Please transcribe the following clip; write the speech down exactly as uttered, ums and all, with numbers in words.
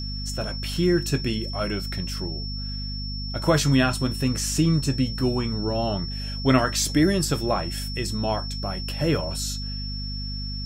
that appear to be out of control. A question we ask when things seem to be going wrong, when our experience of life is marked by chaos